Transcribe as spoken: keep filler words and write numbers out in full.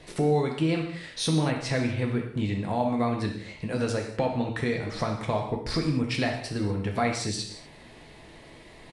for a game. Someone like Terry Hibbert needed an arm around him, and others like Bob Moncur and Frank Clark were pretty much left to their own devices.